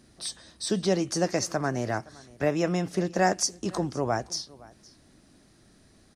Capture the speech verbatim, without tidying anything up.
suggerits d'aquesta manera, prèviament filtrats i comprovats.